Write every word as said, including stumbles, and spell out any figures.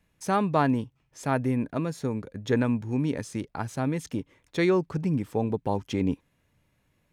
ꯁꯥꯝꯕꯥꯅꯤ, ꯁꯥꯗꯤꯟ ꯑꯃꯁꯨꯡ ꯖꯅꯝꯚꯨꯃꯤ ꯑꯁꯤ ꯑꯁꯥꯃꯤꯁꯀꯤ ꯆꯌꯣꯜ ꯈꯨꯗꯤꯡꯒꯤ ꯐꯣꯡꯕ ꯄꯥꯎ ꯆꯦꯅꯤ꯫